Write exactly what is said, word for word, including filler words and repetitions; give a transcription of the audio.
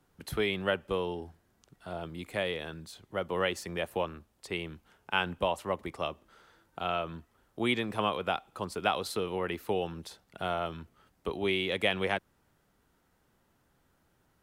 between Red Bull um, U K and Red Bull Racing, the F one team, and Bath Rugby Club. Um, we didn't come up with that concept. That was sort of already formed. Um, but we, again, we had